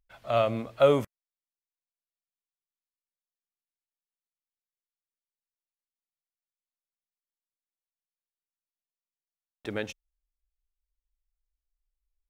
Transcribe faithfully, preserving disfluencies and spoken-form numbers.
um, over dimension.